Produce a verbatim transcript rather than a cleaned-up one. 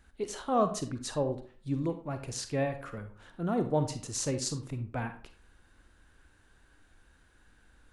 It's hard to be told you look like a scarecrow, and I wanted to say something back.